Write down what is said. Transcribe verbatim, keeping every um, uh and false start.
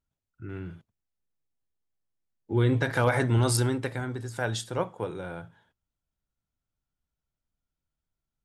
مم. وانت كواحد منظم انت كمان بتدفع الاشتراك ولا؟